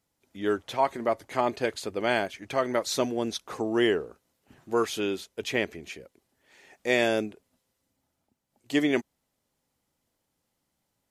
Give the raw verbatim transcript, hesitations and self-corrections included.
you're talking about the context of the match. You're talking about someone's career versus a championship. And giving him